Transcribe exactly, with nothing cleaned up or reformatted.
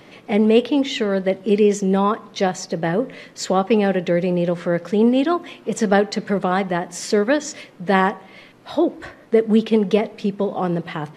and making sure that it is not just about swapping out a dirty needle for a clean needle. It's about to provide that service, that hope that we can get people on the path.